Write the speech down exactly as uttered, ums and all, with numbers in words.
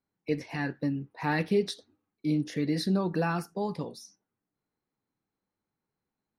It had been packaged in traditional glass bottles.